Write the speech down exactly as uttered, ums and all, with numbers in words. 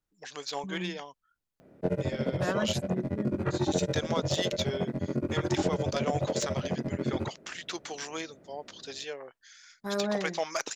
Bon, je me faisais engueuler, hein. Mais euh, bah ouais, c'est tellement addict, euh, même des fois avant d'aller en cours, ça m'arrivait de me lever encore plus tôt pour jouer, donc vraiment pour te dire, euh, ah j'étais ouais. complètement matrixé.